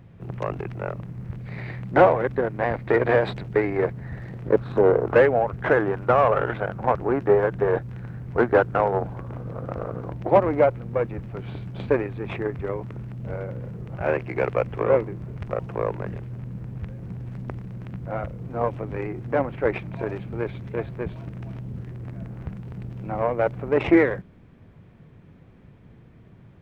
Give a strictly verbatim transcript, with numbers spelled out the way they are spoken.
funded now. No, it doesn't have to. It has to be, uh, it's, uh, they want a trillion dollars, and what we did, uh, we've got no, uh, what do we got in the budget for cities this year, Joe? Uh, I think you got about twelve, about twelve million. Uh, no, for the demonstration cities, for this, this, this, no, that's for this year.